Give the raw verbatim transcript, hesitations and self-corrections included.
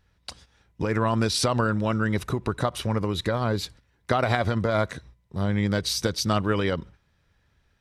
later on this summer and wondering if Cooper Kupp's one of those guys. Got to have him back. I mean, that's that's not really a